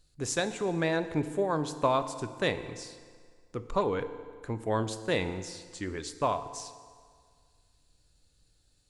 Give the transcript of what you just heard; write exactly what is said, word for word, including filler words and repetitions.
The sensual man conforms thoughts to things. The poet conforms things to his thoughts.